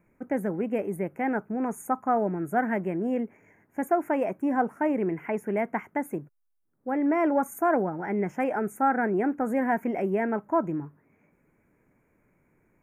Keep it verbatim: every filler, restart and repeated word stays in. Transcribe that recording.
متزوجة إذا كانت منسقة ومنظرها جميل فسوف يأتيها الخير من حيث لا تحتسب، والمال والثروة، وأن شيئا سارا ينتظرها في الأيام القادمة.